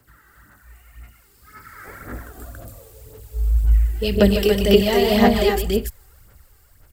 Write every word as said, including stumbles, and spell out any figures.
ये बन के तैयार है, आप देख